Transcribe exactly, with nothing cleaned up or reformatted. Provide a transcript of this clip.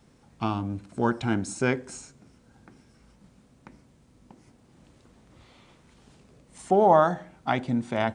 um, four times six. four I can factor